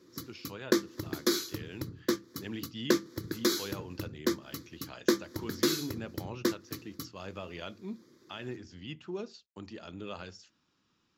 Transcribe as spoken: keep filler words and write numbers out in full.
bescheuerte Frage stellen, nämlich die, wie euer Unternehmen eigentlich heißt. Da kursieren in der Branche tatsächlich zwei Varianten. Eine ist V-Tours und die andere heißt